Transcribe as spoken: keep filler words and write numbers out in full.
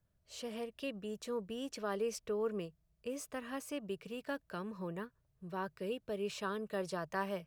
शहर के बीचों बीच वाले स्टोर में इस तरह से बिक्री का कम होना वाकई परेशान कर जाता है।